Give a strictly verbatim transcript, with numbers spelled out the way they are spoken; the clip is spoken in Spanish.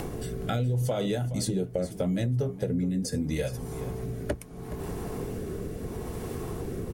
Algo falla y su departamento termina incendiado.